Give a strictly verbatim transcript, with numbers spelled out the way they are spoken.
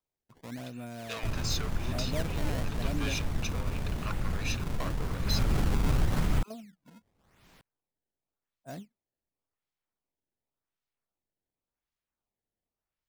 وانا ما ما اقدرش انا الكلام ده. اي